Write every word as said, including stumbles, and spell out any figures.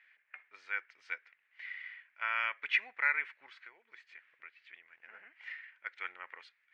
зет зет. А почему прорыв в Курской области, обратите внимание, mm-hmm. да? Актуальный вопрос.